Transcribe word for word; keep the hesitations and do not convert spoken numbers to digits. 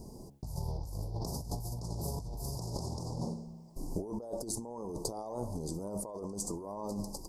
We're back this morning with Tyler and his grandfather, Mister Ron.